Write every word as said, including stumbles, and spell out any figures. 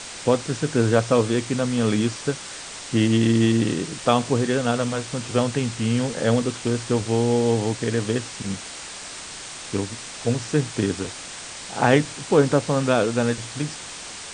Pode ter certeza, já salvei aqui na minha lista e tá uma correria danada, mas quando tiver um tempinho, é uma das coisas que eu vou, vou querer ver sim. Eu, com certeza. Aí, pô, a gente tá falando da, da Netflix.